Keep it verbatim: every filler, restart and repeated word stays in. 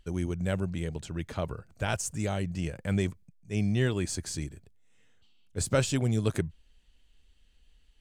that we would never be able to recover. That's the idea, and they've they nearly succeeded, especially when you look at